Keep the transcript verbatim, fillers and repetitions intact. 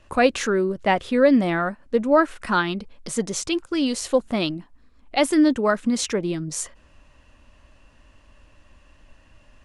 Quite true that here and there, the dwarf kind is a distinctly useful thing, as in the dwarf Nistridiums.